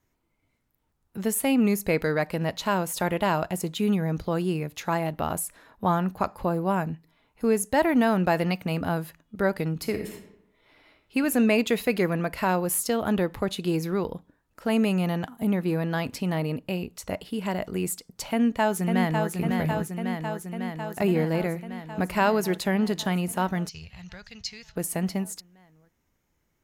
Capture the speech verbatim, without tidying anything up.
The same newspaper reckoned that Chow started out as a junior employee of Triad boss Wan Kwak Koi Wan, who is better known by the nickname of Broken Tooth. He was a major figure when Macau was still under Portuguese rule, claiming in an interview in nineteen ninety-eight that he had at least ten thousand men working for him. A year later, Macau was returned to Chinese sovereignty, and Broken Tooth was sentenced